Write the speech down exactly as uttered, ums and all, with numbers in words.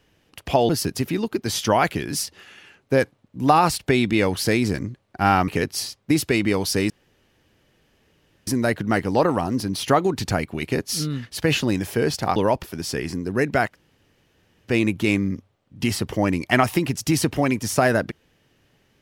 If you look at the strikers, that last B B L season, um, it's this B B L season, they could make a lot of runs and struggled to take wickets, mm. especially in the first half or up for the season. The Redback been again disappointing, and I think it's disappointing to say that